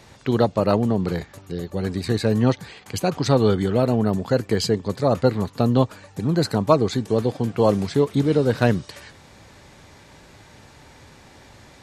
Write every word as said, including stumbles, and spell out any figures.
para un hombre de cuarenta y seis años que está acusado de violar a una mujer que se encontraba pernoctando en un descampado situado junto al Museo Ibero de Jaén.